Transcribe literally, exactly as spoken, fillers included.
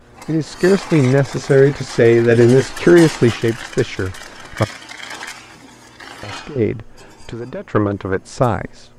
It is scarcely necessary to say that in this curiously shaped fissure, a cascade, to the detriment of its size.